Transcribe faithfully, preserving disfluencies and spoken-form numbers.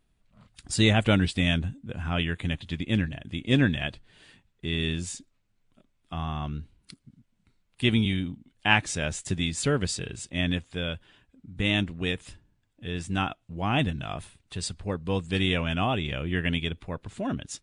So you have to understand how you're connected to the internet. The internet is um, giving you access to these services, and if the bandwidth is not wide enough to support both video and audio, you're going to get a poor performance.